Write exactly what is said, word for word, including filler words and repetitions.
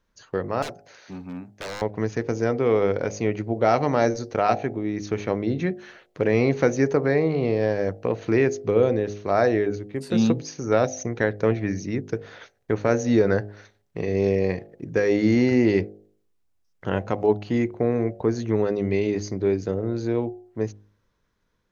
formado. Uhum. Então, eu comecei fazendo, assim, eu divulgava mais o tráfego e social media, porém fazia também é, panfletos, banners, flyers, o que a pessoa Sim. precisasse, assim, cartão de visita, eu fazia, né? É, e daí, acabou que com coisa de um ano e meio, assim, dois anos, eu comecei